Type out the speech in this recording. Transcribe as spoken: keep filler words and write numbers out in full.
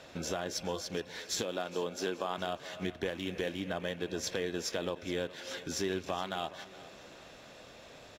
Seismus mit Sörlando und Silvana mit Berlin. Berlin am Ende des Feldes galoppiert. Silvana